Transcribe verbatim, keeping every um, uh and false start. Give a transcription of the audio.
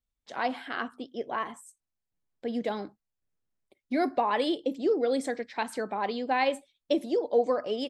I have to eat less, but you don't. Your body, if you really start to trust your body, you guys, if you overate